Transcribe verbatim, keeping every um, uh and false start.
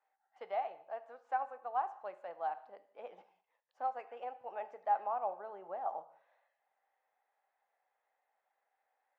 today. That sounds like the last place I left. It, it sounds like they implemented that model really well.